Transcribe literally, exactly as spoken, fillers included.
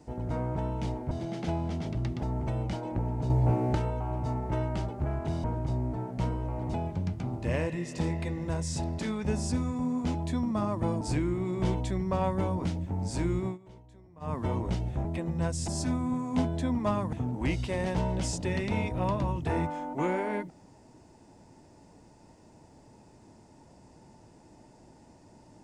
Daddy's taking us to the zoo tomorrow, zoo tomorrow, zoo tomorrow, taking us zoo tomorrow. We can stay all day. We're